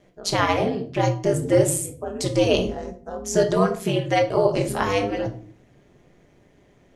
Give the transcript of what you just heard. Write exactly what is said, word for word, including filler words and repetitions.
Child, practice this today. So don't feel that, oh, if I will